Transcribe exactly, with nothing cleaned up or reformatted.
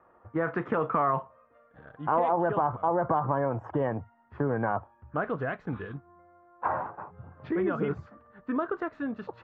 You have to kill Carl. Yeah, I'll, I'll rip off. I'll rip off my own skin. True enough. Michael Jackson did. Jesus. Wait, no, he's, did Michael Jackson just